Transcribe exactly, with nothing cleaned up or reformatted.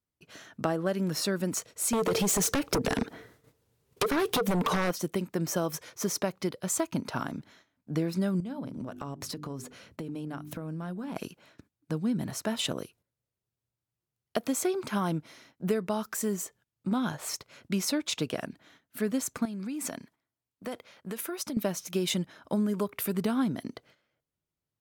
by letting the servants see that he suspected them. If I give them cause to think themselves suspected a second time, there's no knowing what obstacles they may not throw in my way, the women especially. At the same time, their boxes must be searched again, for this plain reason, that the first investigation only looked for the diamond.